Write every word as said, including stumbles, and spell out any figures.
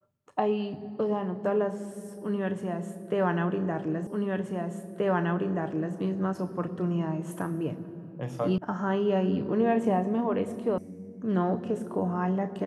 Hay, o sea, no todas las universidades te van a brindar las universidades te van a brindar las mismas oportunidades también. Y, Exacto. ajá, y hay universidades mejores que otras. No, que escoja la que